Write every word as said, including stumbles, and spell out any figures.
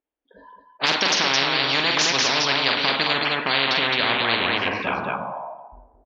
At the time, Unix was already a popular proprietary operating system.